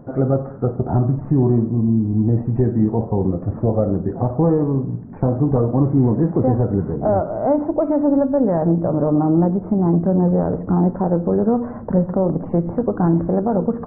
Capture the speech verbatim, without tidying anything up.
ნაკლებად ამბიციური მესიჯები იყო ხოლმე და სლოგანები. ახლა ჩანს რომ დავიყვანოთ მიმოდის ეს შესაძლებელია. ეს უკვე შესაძლებელია, იმიტომ რომ მედიცინა იმ დონეზე არის განვითარებული, რომ დღესდღეობით შეიძლება უკვე განიხილება როგორც